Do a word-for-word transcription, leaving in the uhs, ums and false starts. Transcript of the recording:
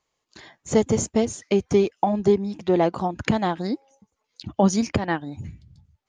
Cette espèce était endémique de la Grande Canarie aux îles Canaries.